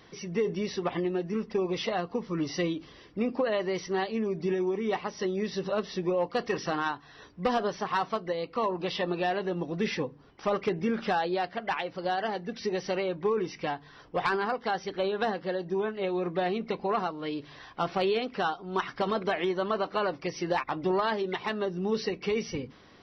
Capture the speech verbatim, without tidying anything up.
sideedii subaxnimo dil toogasho ah ku fulisay nin ku eedeysnaa inuu dilay wariye Xasan Yuusuf Absugo oo ka tirsanaa bahda saxaafadda ee ka howlgasha magaalada Muqdisho falka dilka ayaa ka dhacay fagaaraha dugsiga sare ee booliska waxaana halkaasi qaybaha kala duwan ee warbaahinta kula hadlay afayeenka maxkamadda ciidamada qalabka sida Cabdullaahi Maxamed Muuse Kayse